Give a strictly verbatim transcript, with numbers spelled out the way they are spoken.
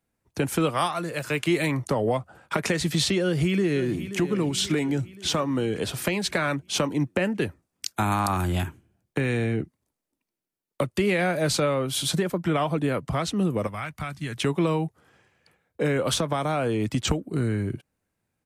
den føderale regering derovre, har klassificeret hele, hele Juggalo-slænget, som, øh, altså fanskaren, som en bande. Ah, ja. Øh, og det er altså, så, så derfor blev der afholdt det her pressemøde, hvor der var et par af de her Juggalo, øh, og så var der øh, de to øh,